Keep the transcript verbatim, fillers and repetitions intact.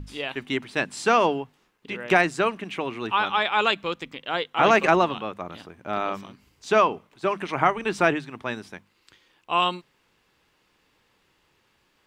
Yeah. fifty-eight percent. So, dude, right. guys, zone control is really fun. I, I, I like both. The, I, I, I like. I love them both, honestly. Yeah, um, both so, zone control. How are we going to decide who's going to play in this thing? Um.